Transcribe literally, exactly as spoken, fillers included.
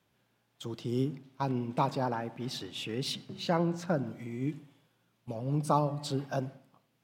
主题和大家来彼此学习，相称于蒙召之恩。